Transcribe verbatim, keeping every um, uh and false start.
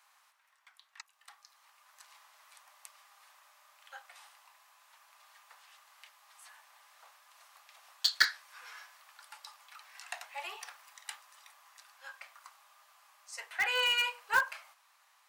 Ready? Look. Is it pretty? Look.